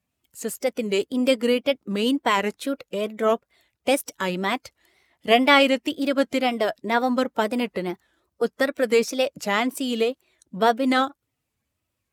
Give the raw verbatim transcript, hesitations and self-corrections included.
സിസ്റ്റത്തിന്റെ integrated main parachute airdrop test IMAT രണ്ടായിരത്തി ഇരുപത്തിരണ്ട് നവംബർ പതിനെട്ടിന് ഉത്തർപ്രദേശിലെ ഝാൻസിയിലെ ബബിന